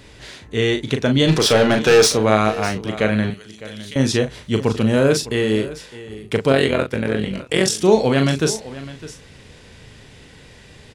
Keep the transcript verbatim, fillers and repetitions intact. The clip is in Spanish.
Eh, y que también, pues obviamente esto va a implicar en el nivel de inteligencia y oportunidades eh, que pueda llegar a tener el niño. Esto, obviamente, es